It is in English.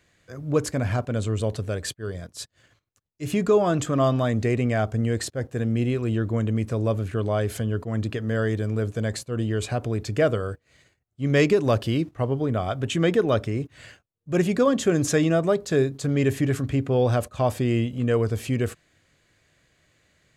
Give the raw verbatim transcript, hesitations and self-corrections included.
what's going to happen as a result of that experience. If you go onto an online dating app and you expect that immediately you're going to meet the love of your life and you're going to get married and live the next thirty years happily together, you may get lucky, probably not, but you may get lucky. But if you go into it and say, you know, I'd like to to meet a few different people, have coffee, you know, with a few different